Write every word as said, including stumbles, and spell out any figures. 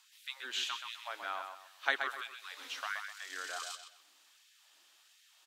Fingers shoved into my mouth, hyperventilating, trying to figure it out.